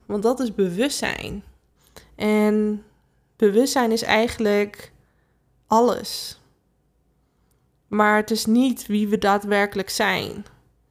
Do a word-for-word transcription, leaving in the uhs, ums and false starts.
Want dat is bewustzijn. En bewustzijn is eigenlijk alles. Maar het is niet wie we daadwerkelijk zijn.